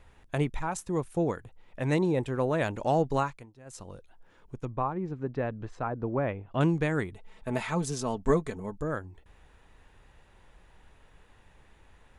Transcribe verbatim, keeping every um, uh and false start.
And he passed through a ford, and then he entered a land all black and desolate, with the bodies of the dead beside the way, unburied, and the houses all broken or burned.